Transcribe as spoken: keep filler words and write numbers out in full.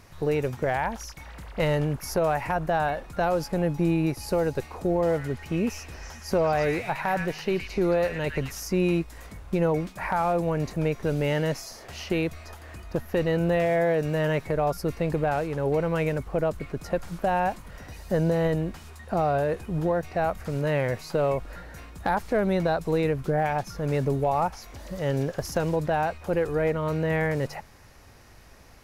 blade of grass. And so I had that, that was going to be sort of the core of the piece. So I, I had the shape to it, and I could see, you know, how I wanted to make the Manus shaped to fit in there. And then I could also think about, you know, what am I going to put up at the tip of that? And then uh, worked out from there. So after I made that blade of grass, I made the wasp and assembled that, put it right on there, and attached